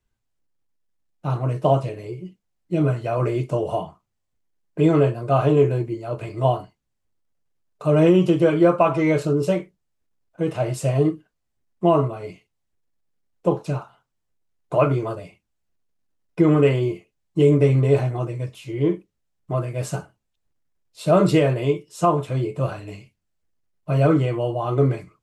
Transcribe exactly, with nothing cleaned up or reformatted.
但我哋多謝你，因為有你導航，俾我哋能夠喺你裏邊有平安。求你藉着約伯記嘅信息去提醒、安慰、督責、改變我哋，叫我哋認定你係我哋嘅主，我哋嘅神，賞賜係你，收取亦都係你。唯有耶和華嘅名